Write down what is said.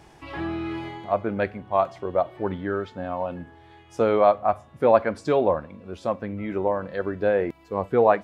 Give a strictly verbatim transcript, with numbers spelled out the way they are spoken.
I've been making pots for about forty years now, and so I, I feel like I'm still learning. There's something new to learn every day. So I feel like